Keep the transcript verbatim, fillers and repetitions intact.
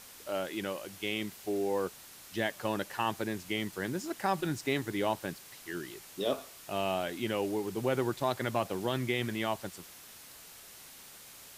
uh, you know, a game for Jack Coan, a confidence game for him. This is a confidence game for the offense, period. Yep. Uh, you know, with the whether we're talking about the run game and the offensive